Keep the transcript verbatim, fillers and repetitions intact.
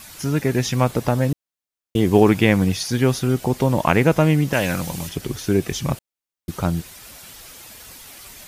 続けてしまったために、ボールゲームに出場することのありがたみみたいなのが、まあちょっと薄れてしまった感じ。